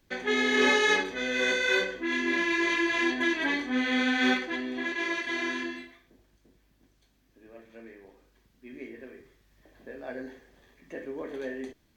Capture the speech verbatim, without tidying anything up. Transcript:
Rivare travevo, vivevo, travevo. Per la, il tetto corto per